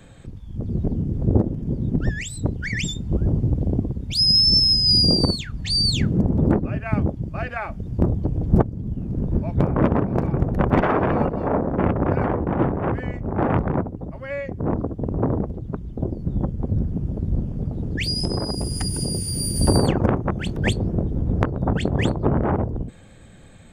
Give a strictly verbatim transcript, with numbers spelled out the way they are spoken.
Lay down, lay down. Walk on, walk on. Away, away.